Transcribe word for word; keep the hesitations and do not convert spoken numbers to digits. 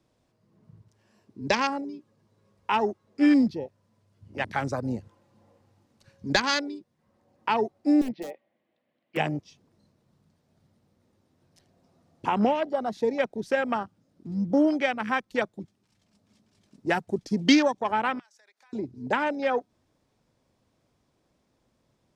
ndani au nje ya Tanzania, ndani au nje ya nchi. Pamoja na sheria kusema mbunge ana haki ya, ku, ya kutibiwa kwa gharama ya serikali ndani ya